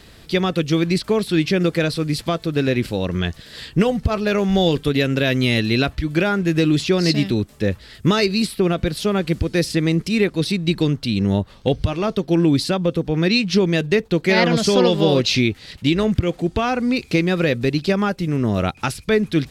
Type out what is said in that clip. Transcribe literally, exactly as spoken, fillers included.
chiamato giovedì scorso dicendo che era soddisfatto delle riforme. Non parlerò molto di Andrea Agnelli, la più grande delusione sì. di tutte. Mai visto una persona che potesse mentire così di continuo. Ho parlato con lui sabato pomeriggio, mi ha detto che erano, erano solo, solo voci, voci, di non preoccuparmi, che mi avrebbe richiamato in un'ora. Ha spento il